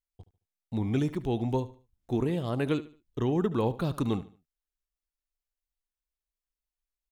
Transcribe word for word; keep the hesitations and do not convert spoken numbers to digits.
മുന്നിലേക്ക് പോകുമ്പോ കുറെ ആനകൾ റോഡ് ബ്ലോക്ക് ആക്കുന്നു.